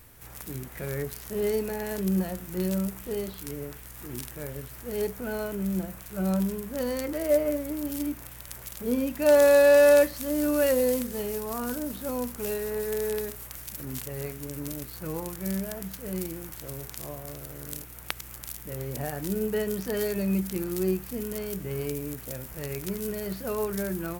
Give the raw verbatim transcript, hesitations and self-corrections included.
We curse the man that built the ship, we curse the plum that plumbed the lake. We curse the waves, the water so clear, and taking the soldier had sailed so far. They hadn't been sailing two weeks in a day, till taking the soldier no